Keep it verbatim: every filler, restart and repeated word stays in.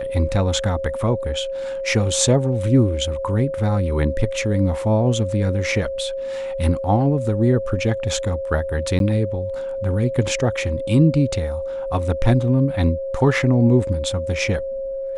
in telescopic focus shows several views of great value in picturing the falls of the other ships, and all of the rear projectoscope records enable the reconstruction in detail of the pendulum and torsional movements of the ship.